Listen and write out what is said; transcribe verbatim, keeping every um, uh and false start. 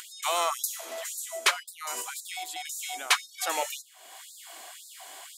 Uh, Turn my